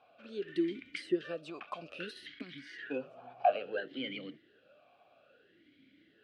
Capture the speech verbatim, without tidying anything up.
Hebdo sur Radio Campus Paris. Avez-vous appris à dire